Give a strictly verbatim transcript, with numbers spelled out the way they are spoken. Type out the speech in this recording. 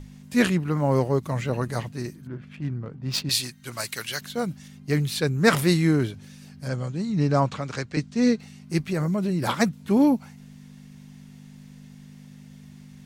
terriblement heureux quand j'ai regardé le film This Is It de Michael Jackson. Il y a une scène merveilleuse. À un moment donné, il est là en train de répéter, et puis à un moment donné, il arrête tout.